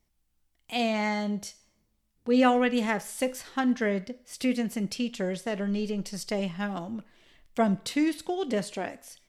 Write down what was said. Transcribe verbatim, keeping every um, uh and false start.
And we already have six hundred students and teachers that are needing to stay home from two school districts